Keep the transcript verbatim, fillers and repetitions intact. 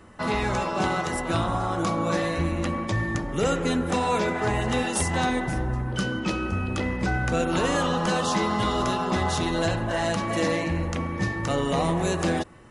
Care about has gone away, looking for a brand new start. But little does she know that when she left that day, along with her